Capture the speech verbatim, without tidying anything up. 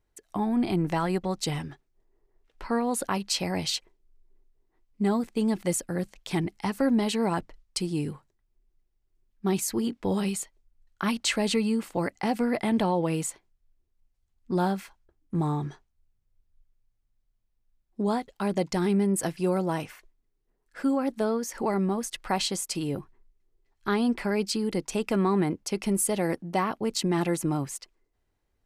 own invaluable gem. Pearls I cherish. No thing of this earth can ever measure up to you. My sweet boys, I treasure you forever and always. Love, Mom. What are the diamonds of your life? Who are those who are most precious to you? I encourage you to take a moment to consider that which matters most.